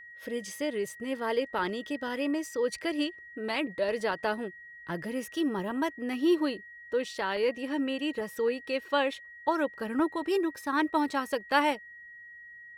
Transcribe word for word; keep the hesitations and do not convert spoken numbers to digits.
Fridge से रिसने वाले पानी के बारे में सोचकर ही मैं डर जाता हूँ। अगर इसकी मरम्मत नहीं हुई तो शायद यह मेरी रसोई के फर्श और उपकरणों को भी नुकसान पहुँचा सकता है।